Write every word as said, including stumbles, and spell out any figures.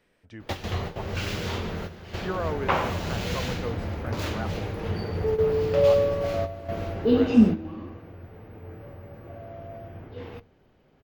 dupe. Hero is comatose, trying to grapple. eighteen.